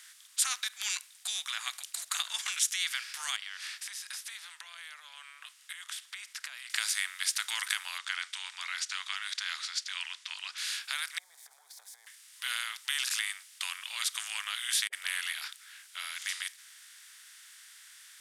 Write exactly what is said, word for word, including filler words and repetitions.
Sä oot nyt mun Google-haku. Kuka on Stephen Breyer? Siis Stephen Breyer on yksi pitkäikäisimmistä korkeimman oikeuden tuomareista, joka on yhtäjaksoisesti ollut tuolla. Hänet nimitti muistaakseni Bill Clinton, olisiko vuonna yhdeksänkymmentäneljä nimitti.